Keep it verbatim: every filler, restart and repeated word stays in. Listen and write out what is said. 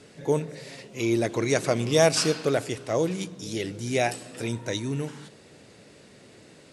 Con eh, la corrida familiar, ¿cierto? La fiesta Oli y el día treinta y uno